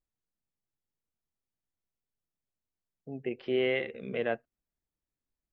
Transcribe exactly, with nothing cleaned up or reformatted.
देखिए मेरा